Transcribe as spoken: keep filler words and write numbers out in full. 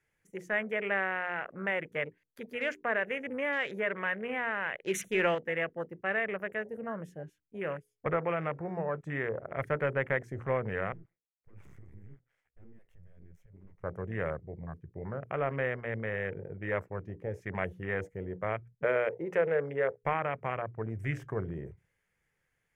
της Άγγελα Μέρκελ και κυρίως παραδίδει μια Γερμανία ισχυρότερη από ό,τι παρέλαβε, κατά τη γνώμη σας, ή όχι? Πρώτα απ' όλα να πούμε ότι αυτά τα δεκαέξι χρόνια μια κυβέρνηση, μονοκρατορία μπορούμε να την πούμε, αλλά με, με, με διαφορετικές συμμαχίες κλπ. Ε, ήταν μια πάρα πάρα πολύ δύσκολη